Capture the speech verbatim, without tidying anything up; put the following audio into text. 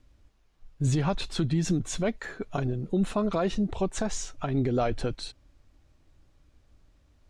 Sie hat zu diesem Zweck einen umfangreichen Prozess eingeleitet.